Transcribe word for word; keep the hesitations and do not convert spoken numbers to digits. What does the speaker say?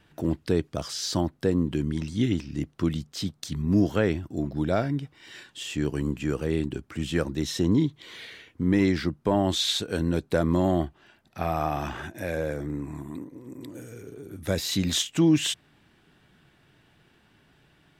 comptait par centaines de milliers les politiques qui mouraient au goulag sur une durée de plusieurs décennies. Mais je pense notamment à euh, euh, Vassil Stous,